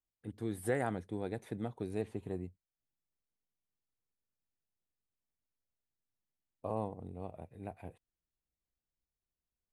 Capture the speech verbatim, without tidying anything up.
انتوا ازاي عملتوها؟ جت في دماغكم ازاي الفكرة دي؟ اه اللي هو لا.